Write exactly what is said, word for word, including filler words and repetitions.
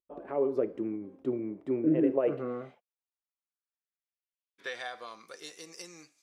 how it was like doom, doom, doom, mm-hmm. and it like. Mm-hmm. They have um in in